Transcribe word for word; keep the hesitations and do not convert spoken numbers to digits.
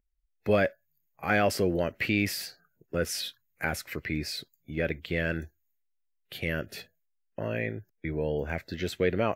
But I also want peace. Let's ask for peace yet again. Can't. Fine. We will have to just wait him out.